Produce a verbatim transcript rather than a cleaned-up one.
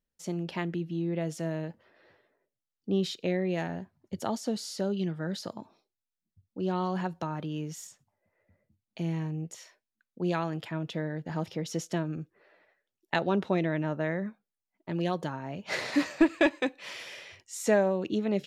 and can be viewed as a niche area, it's also so universal. We all have bodies, and we all encounter the healthcare system at one point or another, and we all die. So even if